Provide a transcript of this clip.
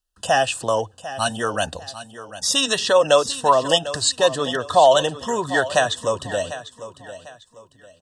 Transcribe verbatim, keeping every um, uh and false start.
cash flow on your rentals. See the show notes for a link to schedule your call and improve your cash flow today.